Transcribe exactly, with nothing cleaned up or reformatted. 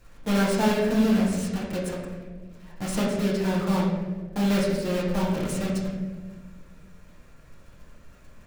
There are silent communities suspected of a sex to her home, unless with the report of the center.